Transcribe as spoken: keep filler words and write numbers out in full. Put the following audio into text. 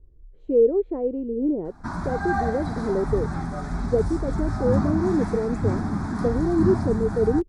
शेरो शायरी लिहिण्यात त्याचे दिवस घालवतो, ज्याची त्याच्या टोळधार मित्रांच्या बहुरंगी समेकडून